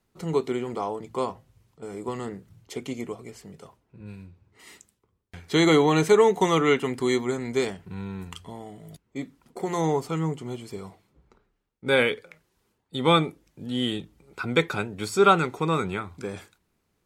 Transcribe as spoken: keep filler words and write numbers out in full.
같은 것들이 좀 나오니까 네, 이거는 제끼기로 하겠습니다. 음. 저희가 이번에 새로운 코너를 좀 도입을 했는데 음. 어, 이 코너 설명 좀 해주세요. 네, 이번 이 담백한 뉴스라는 코너는요. 네.